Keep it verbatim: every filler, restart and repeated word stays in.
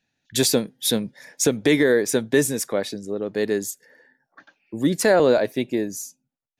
just some some some bigger some business questions a little bit is retail. I think is